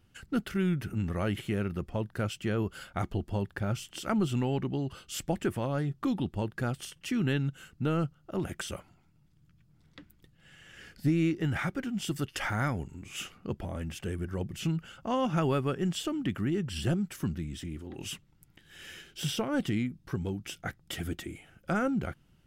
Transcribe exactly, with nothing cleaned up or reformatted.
Na trúd an reicher the podcast Joe, Apple Podcasts, Amazon Audible, Spotify, Google Podcasts, TuneIn, na Alexa. The inhabitants of the towns, opines David Robertson, are, however, in some degree exempt from these evils. Society promotes activity, and activity